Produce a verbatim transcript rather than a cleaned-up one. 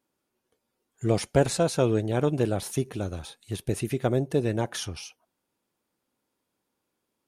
Los persas se adueñaron de las Cícladas y específicamente de Naxos.